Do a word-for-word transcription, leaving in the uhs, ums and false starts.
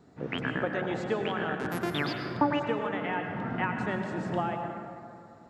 But then you still want to still want to add accents and slide.